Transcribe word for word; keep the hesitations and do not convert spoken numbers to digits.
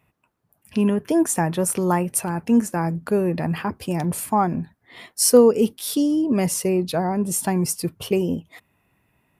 You know, things are just lighter, things that are good and happy and fun. So, a key message around this time is to play.